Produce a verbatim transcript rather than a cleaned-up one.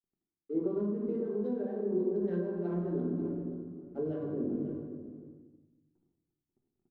এই কথা থেকে এটা বোঝা যায় যে মধ্যে মেহনত বাড়াতে লাগবে আল্লাহর কাছে